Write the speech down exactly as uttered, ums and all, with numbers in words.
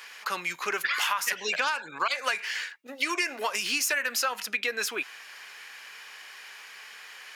outcome you could have possibly gotten, right? Like, you didn't want, he said it himself to begin this week.